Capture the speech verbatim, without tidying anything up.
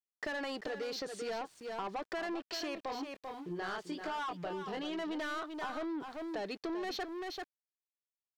करणै प्रदेशस्य अवकरनिक्षेपं नासिका बन्धनेन विना अहं तरितुं न शक्नोमि।